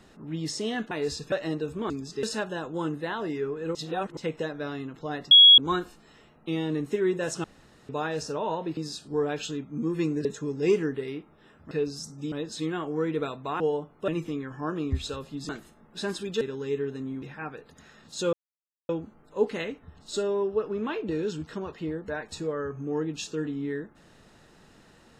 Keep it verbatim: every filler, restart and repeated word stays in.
resample at the end of month. Just have that one value. It'll take that value and apply it to the month. And in theory, that's not bias at all because we're actually moving this to a later date. Because the, right, so you're not worried about bias, but anything you're harming yourself using month. Since we just data later than you have it. So okay. So what we might do is we come up here back to our mortgage thirty year.